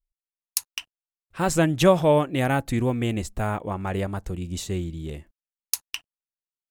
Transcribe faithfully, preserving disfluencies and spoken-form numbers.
Hassan Joho nĩ aratuirwo minista wa marĩa matũrigicĩirie.